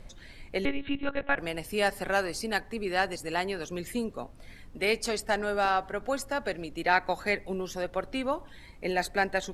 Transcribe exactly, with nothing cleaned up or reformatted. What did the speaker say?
El edificio que permanecía cerrado y sin actividad desde el año dos mil cinco. De hecho, esta nueva propuesta permitirá acoger un uso deportivo en las plantas superiores